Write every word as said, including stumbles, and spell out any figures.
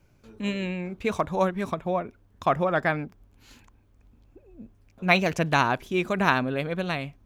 อืมพี่ขอโทษพี่ขอโทษขอโทษแล้วกันนายอยากจะด่าพี่ก็ด่ามาเลยไม่เป็นไร